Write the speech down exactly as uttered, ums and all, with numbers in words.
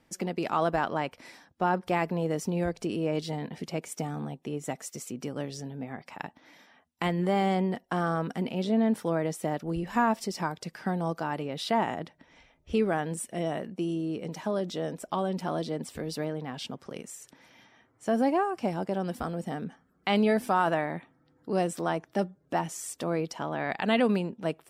It's going to be all about like Bob Gagne, this New York D E A agent who takes down like these ecstasy dealers in America. And then um, an agent in Florida said, well, you have to talk to Colonel Gadi Ashed. He runs uh, the intelligence, all intelligence for Israeli National Police. So I was like, oh, okay, I'll get on the phone with him. And your father was like the best storyteller. And I don't mean like